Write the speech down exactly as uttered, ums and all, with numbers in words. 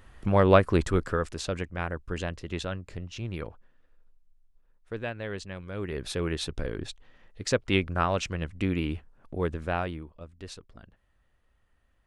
more likely to occur if the subject matter presented is uncongenial. For then there is no motive, so it is supposed, except the acknowledgment of duty or the value of discipline.